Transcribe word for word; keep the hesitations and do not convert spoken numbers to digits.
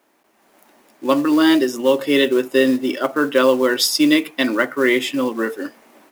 Lumberland is located within the Upper Delaware Scenic and Recreational River.